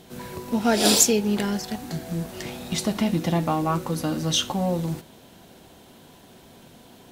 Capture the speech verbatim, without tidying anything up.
Pohađam sedmi razred. I šta tebi treba ovako za, za školu?